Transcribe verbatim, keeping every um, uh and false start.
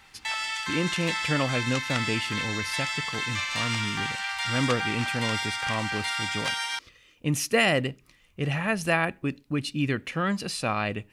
The internal has no foundation or receptacle in harmony with it. Remember, the internal is this calm, blissful joy. Instead, it has that which either turns aside